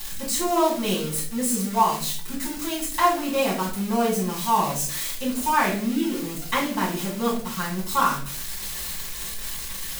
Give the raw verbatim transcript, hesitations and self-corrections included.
The two-year-old maid, Missus Walsh, who complains every day about the noise in the halls, inquired immediately if anybody had looked behind the clock.